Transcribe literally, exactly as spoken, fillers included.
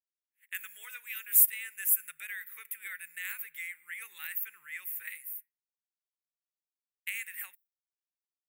And the more that we understand this, then the better equipped we are to navigate real life and real faith. And it helps